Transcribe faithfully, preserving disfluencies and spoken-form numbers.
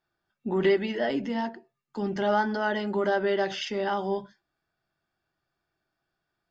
Gure bidaideak kontrabandoaren gorabeherak xeheago